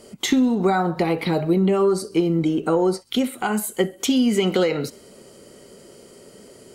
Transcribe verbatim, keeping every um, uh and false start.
Two round die-cut windows in the O's give us a teasing glimpse